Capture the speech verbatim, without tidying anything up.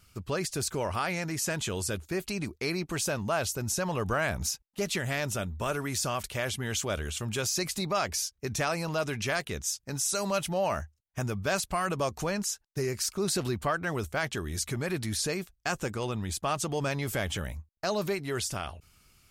the place to score high-end essentials at fifty to eighty percent less than similar brands. Get your hands on buttery soft cashmere sweaters from just sixty bucks, Italian leather jackets, and so much more. And the best part about Quince, they exclusively partner with factories committed to safe, ethical, and responsible manufacturing. Elevate your style